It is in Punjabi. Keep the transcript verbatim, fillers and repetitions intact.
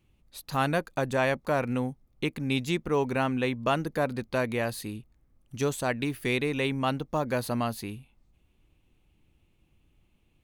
ਸਥਾਨਕ ਅਜਾਇਬ ਘਰ ਨੂੰ ਇੱਕ ਨਿੱਜੀ ਪ੍ਰੋਗਰਾਮ ਲਈ ਬੰਦ ਕਰ ਦਿੱਤਾ ਗਿਆ ਸੀ ਜੋ ਸਾਡੀ ਫੇਰੀ ਲਈ ਮੰਦਭਾਗਾ ਸਮਾਂ ਸੀ।